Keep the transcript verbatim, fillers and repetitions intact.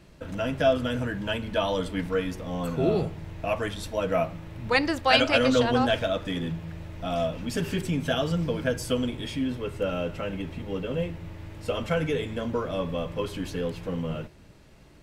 nine thousand nine hundred ninety dollars we've raised on cool. uh, Operation Supply Drop. When does Blaine take a shut off? I don't know when that got updated. Uh, we said fifteen thousand, but we've had so many issues with uh, trying to get people to donate. So I'm trying to get a number of uh, poster sales from... Uh,